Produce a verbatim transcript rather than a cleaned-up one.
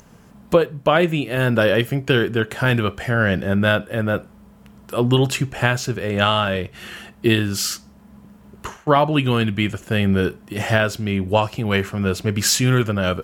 But by the end, I, I think they're they're kind of apparent, and that and that a little too passive A I is probably going to be the thing that has me walking away from this maybe sooner than I